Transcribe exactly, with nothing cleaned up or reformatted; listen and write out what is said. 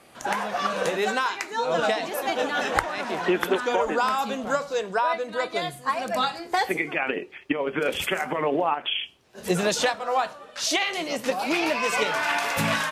It is not. Okay. Let's go to Rob in Brooklyn. Rob in Brooklyn. Is it a button? I think I got it. Yo, is it a strap on a watch? Is it a strap on a watch? Shannon is the queen of this game.